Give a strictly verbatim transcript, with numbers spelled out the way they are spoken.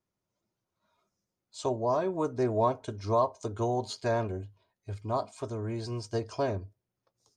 So why would they want to drop the gold standard if not for the reasons they claim?